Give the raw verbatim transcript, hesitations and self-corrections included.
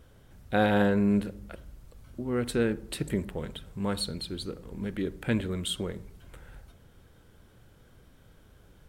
And we're at a tipping point. My sense is that maybe a pendulum swing.